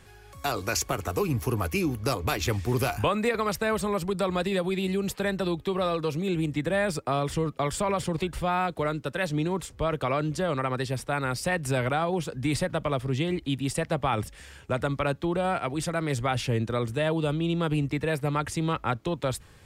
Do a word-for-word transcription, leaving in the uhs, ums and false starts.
El despertador informatiu del Baix Empordà. Bon dia, com esteu? Són les vuit del matí d'avui, dilluns trenta d'octubre del dos mil vint-i-tres. El, el sol ha sortit fa quaranta-tres minuts per Calonge, on ara mateix estan a setze graus, disset a Palafrugell i disset a Pals. La temperatura avui serà més baixa, entre els deu de mínima, vint-i-tres de màxima a totes